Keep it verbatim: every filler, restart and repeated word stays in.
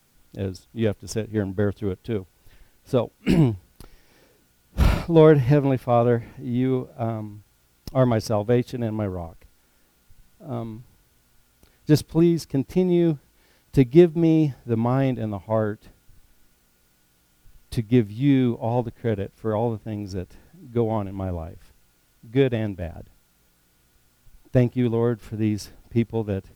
as you have to sit here and bear through it too. So, Lord, Heavenly Father, you um, are my salvation and my rock. Um, just please continue to give me the mind and the heart to give you all the credit for all the things that go on in my life, good and bad. Thank you, Lord, for these people that